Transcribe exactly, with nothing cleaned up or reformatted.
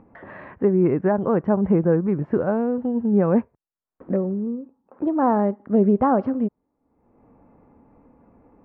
Tại vì đang ở trong thế giới bỉm sữa nhiều ấy. Đúng. Nhưng mà bởi vì tao ở trong thế